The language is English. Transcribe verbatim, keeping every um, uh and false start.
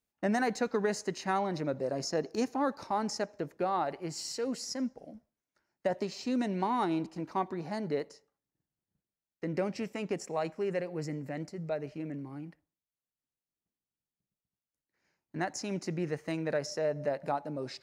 And then I took a risk to challenge him a bit. I said, if our concept of God is so simple that the human mind can comprehend it, then don't you think it's likely that it was invented by the human mind? And that seemed to be the thing that I said that got the most